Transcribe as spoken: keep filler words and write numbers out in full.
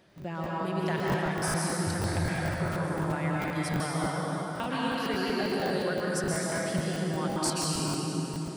about maybe that environment as well. How do you create a good workplace environment that people want to